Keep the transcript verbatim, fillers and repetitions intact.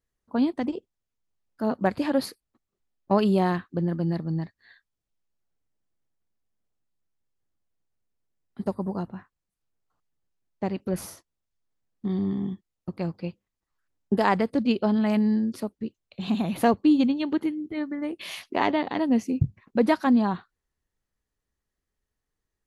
Pokoknya tadi ke berarti harus oh iya, bener bener bener. Untuk ke buku apa? Cari plus. Hmm, oke oke. Nggak ada tuh di online Shopee. Shopee jadi nyebutin tuh beli. Nggak ada, ada nggak sih? Bajakan ya?